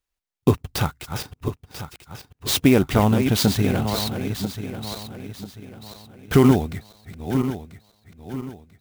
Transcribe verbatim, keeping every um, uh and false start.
Upptakt, upptakt. Spelplanen presenteras. Prolog. Prolog.